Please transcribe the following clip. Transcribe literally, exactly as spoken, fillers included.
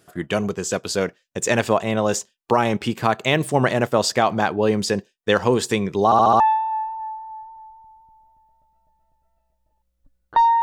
if you're done with this episode. It's N F L analyst Brian Peacock and former N F L scout Matt Williamson. They're hosting live.